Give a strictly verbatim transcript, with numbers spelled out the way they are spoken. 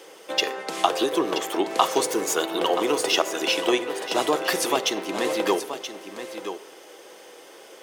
Atletul nostru a fost însă în o mie nouă sute șaptezeci și doi la doar câțiva centimetri de o